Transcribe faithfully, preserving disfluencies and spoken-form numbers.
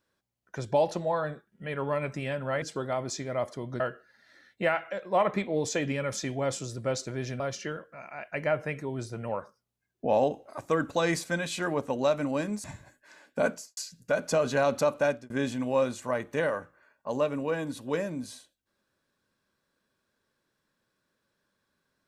because Baltimore made a run at the end, right? Pittsburgh obviously got off to a good start. Yeah, a lot of people will say the N F C West was the best division last year. I, I got to think it was the North. Well, a third place finisher with eleven wins, that's that tells you how tough that division was right there. eleven wins, wins